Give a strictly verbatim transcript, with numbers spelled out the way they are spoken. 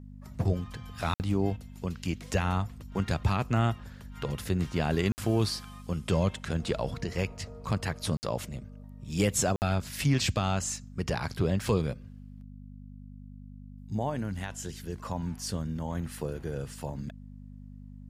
punkt radio und geht da unter Partner. Dort findet ihr alle Infos und dort könnt ihr auch direkt Kontakt zu uns aufnehmen. Jetzt aber viel Spaß mit der aktuellen Folge. Moin und herzlich willkommen zur neuen Folge vom